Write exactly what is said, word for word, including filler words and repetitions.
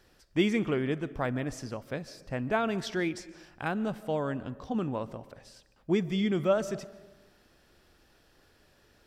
These included the Prime Minister's Office, ten Downing Street, and the Foreign and Commonwealth Office. With the university